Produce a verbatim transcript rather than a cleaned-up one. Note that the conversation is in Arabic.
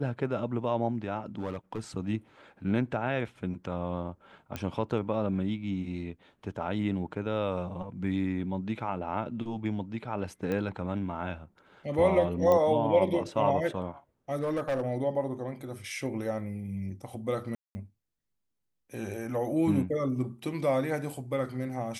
لها كده قبل بقى ما امضي عقد ولا القصة دي، ان انت عارف انت عشان خاطر بقى لما يجي تتعين وكده بيمضيك على عقد وبيمضيك على استقالة كمان معاها. انا بقول لك اه فالموضوع بقى وبرضه انا صعب عايز بصراحة. عايز اقول لك على موضوع برضه كمان كده في الشغل، يعني تاخد بالك من آه، العقود امم. وكده اللي بتمضي عليها دي، خد بالك منها